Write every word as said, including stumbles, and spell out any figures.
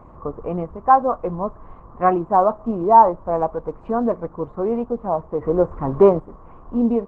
En este caso hemos realizado actividades para la protección del recurso hídrico y se abastece los caldenses,